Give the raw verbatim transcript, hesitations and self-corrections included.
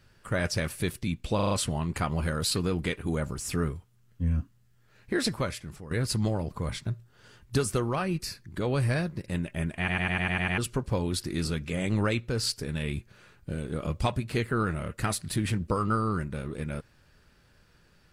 Democrats have fifty plus one, Kamala Harris, so they'll get whoever through. Yeah. Here's a question for you. It's a moral question. Does the right go ahead and, and as proposed, is a gang rapist and a a puppy kicker and a Constitution burner and a, and a